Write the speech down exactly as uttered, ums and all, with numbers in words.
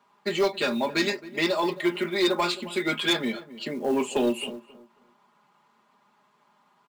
yok yani. Mabel'in beni alıp götürdüğü yere başka kimse götüremiyor. Kim olursa olsun.